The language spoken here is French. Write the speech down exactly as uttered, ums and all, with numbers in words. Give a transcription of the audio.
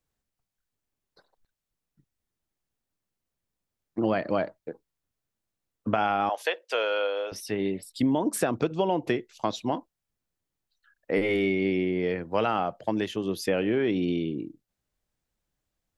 Ouais, ouais. Bah, en fait, euh, c'est ce qui me manque, c'est un peu de volonté, franchement. Et voilà, prendre les choses au sérieux et